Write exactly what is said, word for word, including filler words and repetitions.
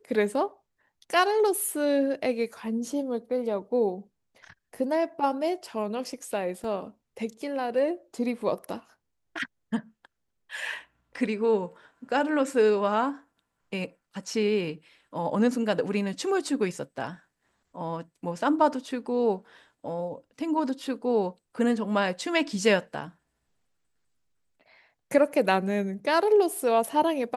그래서 카를로스에게 관심을 끌려고 그날 밤의 저녁 식사에서 데킬라를 들이부었다. 그리고 카를로스와 예, 같이 어, 어느 순간 우리는 춤을 추고 있었다. 어, 뭐 삼바도 추고 어, 탱고도 추고 그는 정말 춤의 기재였다. 그렇게 나는 카를로스와 사랑에